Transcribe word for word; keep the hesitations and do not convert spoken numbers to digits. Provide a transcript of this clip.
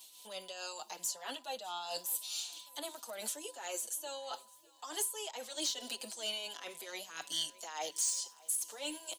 window, I'm surrounded by dogs, and I'm recording for you guys. So honestly, I really shouldn't be complaining. I'm very happy that spring